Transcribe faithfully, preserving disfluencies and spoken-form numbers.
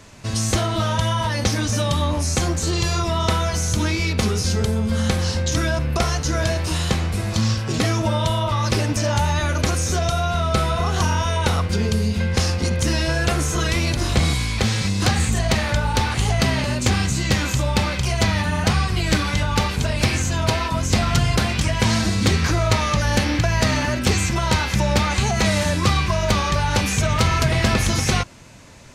Sunlight drizzles into our sleepless room. Drip by drip, you walk in tired but so happy you didn't sleep. I stare ahead, try to forget. I knew your face, so what was your name again? You crawl in bed, kiss my forehead, mumble, I'm sorry, I'm so sorry.